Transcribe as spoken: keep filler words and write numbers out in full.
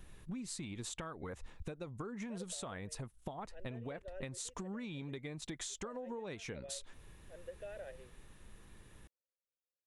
We see, to start with, that the virgins of science have fought and wept and screamed against external relations.